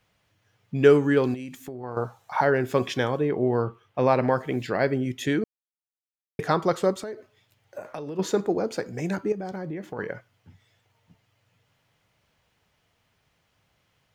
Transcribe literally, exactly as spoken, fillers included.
no real need for higher end functionality or a lot of marketing driving you to a complex website, a little simple website may not be a bad idea for you.